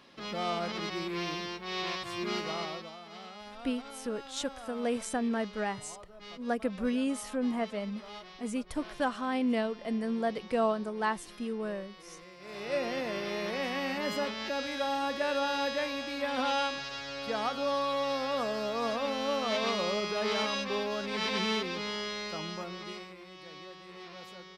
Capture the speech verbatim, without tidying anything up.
Beat so it shook the lace on my breast, like a breeze from heaven, as he took the high note and then let it go on the last few words.